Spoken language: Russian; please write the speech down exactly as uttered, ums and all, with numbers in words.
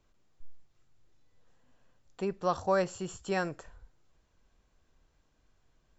ты плохой ассистент